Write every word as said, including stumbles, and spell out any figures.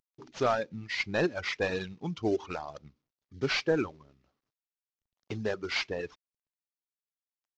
Webseiten schnell erstellen und hochladen. Bestellungen. In der Bestellvorgang